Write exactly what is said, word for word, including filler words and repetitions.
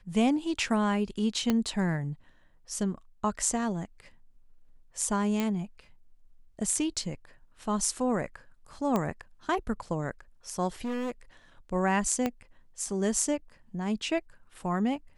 Then he tried each in turn, some oxalic, cyanic, acetic, phosphoric, chloric, hyperchloric, sulfuric, boracic, silicic, nitric, formic,